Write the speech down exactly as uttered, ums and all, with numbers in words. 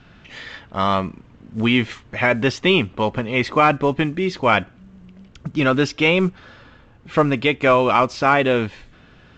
Um, we've had this theme, bullpen A squad, bullpen B squad. You know, this game from the get-go, outside of